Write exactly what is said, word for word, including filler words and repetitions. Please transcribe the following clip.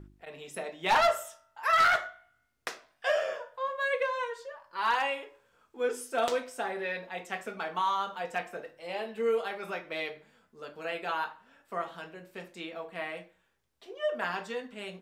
And he said, yes! Ah! Oh my gosh! I was so excited. I texted my mom, I texted Andrew. I was like, babe, look what I got for one hundred fifty, okay? Can you imagine paying